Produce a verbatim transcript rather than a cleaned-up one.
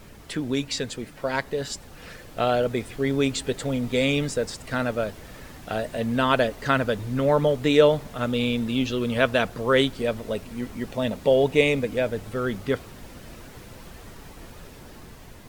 two weeks since we've practiced. Uh, it'll be three weeks between games. That's kind of a, a, a not a kind of a normal deal. I mean, usually when you have that break, you have like you're, you're playing a bowl game, but you have a very different